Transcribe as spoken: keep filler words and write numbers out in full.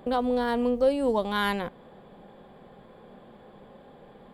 ทำงานมึงก็อยู่กับงานอะ